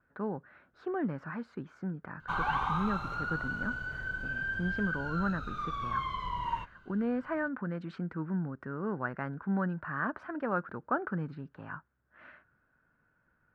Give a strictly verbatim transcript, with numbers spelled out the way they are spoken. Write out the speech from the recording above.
또 힘을 내서 할 수 있습니다. 그게 다 동력이 되거든요. 네, 진심으로 응원하고 있을게요. 오늘 사연 보내주신 두 분 모두 월간 굿모닝 팝 삼 개월 구독권 보내드릴게요.